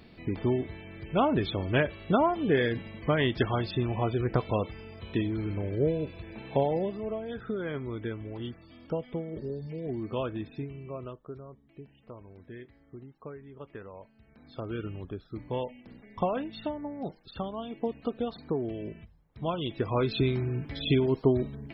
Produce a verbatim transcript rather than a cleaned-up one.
けど、なんでしょうね。なんで毎日配信を始めたかっていうのを、青空 エフエム でも言ったと思うが、自信がなくなってきたので、振り返りがてら喋るのですが、会社の社内ポッドキャストを毎日配信しようと